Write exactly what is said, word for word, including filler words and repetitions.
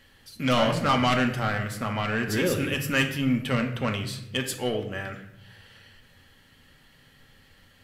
No, it's not modern time. It's not modern. It's really? it's, it's nineteen twenties. It's old, man.